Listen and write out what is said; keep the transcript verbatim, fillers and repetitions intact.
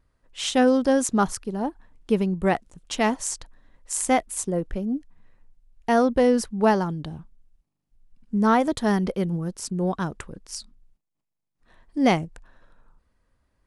Shoulders muscular, giving breadth of chest, set sloping, elbows well under, neither turned inwards nor outwards. Leg.